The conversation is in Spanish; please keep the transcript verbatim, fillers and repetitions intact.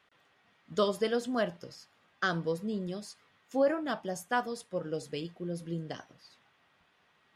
Dos de los muertos, ambos niños, fueron aplastados por los vehículos blindados.